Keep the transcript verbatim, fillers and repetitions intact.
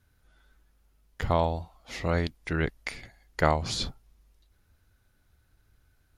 Carl Friedrich Gauss.